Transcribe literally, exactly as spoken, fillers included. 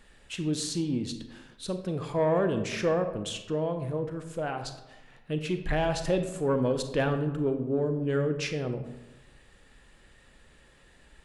She was seized. Something hard and sharp and strong held her fast, and she passed head foremost down into a warm, narrow channel.